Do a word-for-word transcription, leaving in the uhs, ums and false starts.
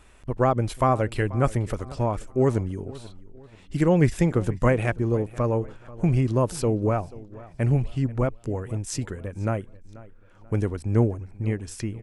But Robin's father cared nothing for the cloth or the mules. He could only think of the bright, happy little fellow whom he loved so well, and whom he wept for in secret at night, when there was no one near to see.